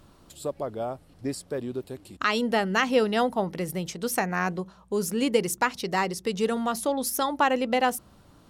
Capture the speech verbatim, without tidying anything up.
precisa pagar desse período até aqui. Ainda na reunião com o presidente do Senado, os líderes partidários pediram uma solução para a liberação